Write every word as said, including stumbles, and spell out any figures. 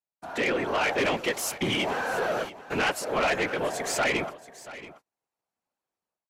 daily life. They don't get speed. And that's what I think the most exciting.